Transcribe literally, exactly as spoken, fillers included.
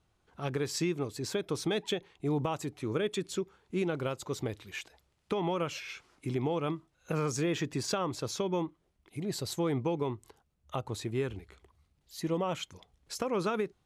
agresivnost i sve to smeće i ubaciti u vrećicu i na gradsko smetlište. To moraš ili moram razriješiti sam sa sobom ili sa svojim Bogom ako si vjernik. Siromaštvo. Starozavjetni